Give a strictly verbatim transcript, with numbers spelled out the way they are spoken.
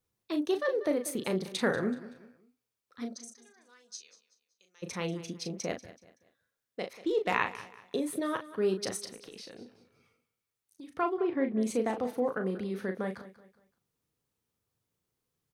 And given that it's the end of term, I'm just going to remind you in my tiny teaching tip that feedback is not grade justification. You've probably heard me say that before, or maybe you've heard my